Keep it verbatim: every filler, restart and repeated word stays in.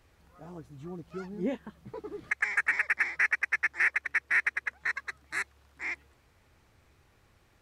Alex, did you want to kill him? Yeah.